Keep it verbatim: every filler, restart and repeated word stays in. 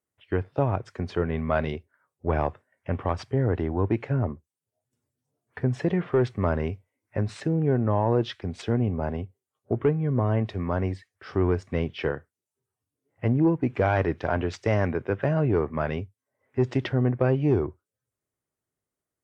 your thoughts concerning money, wealth, and prosperity will become. Consider first money, and soon your knowledge concerning money will bring your mind to money's truest nature, and you will be guided to understand that the value of money is determined by you.